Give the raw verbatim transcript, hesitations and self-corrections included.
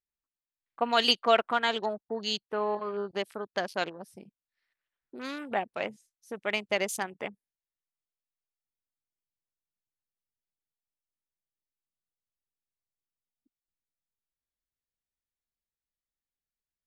Como licor con algún juguito de frutas o algo así. Mm, vea pues, súper interesante.